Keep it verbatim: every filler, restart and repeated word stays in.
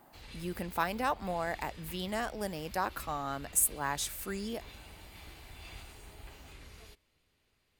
You can find out more at vinalene.com slash free